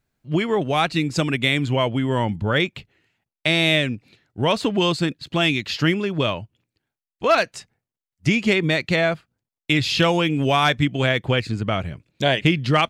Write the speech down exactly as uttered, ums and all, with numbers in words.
we were watching some of the games while we were on break, and Russell Wilson is playing extremely well, but D K Metcalf is showing why people had questions about him. Right. He dropped